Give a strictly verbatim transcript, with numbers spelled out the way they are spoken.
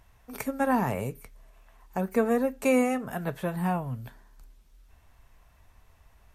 Yn Cymraeg ar gyfer y gêm yn y prynhawn.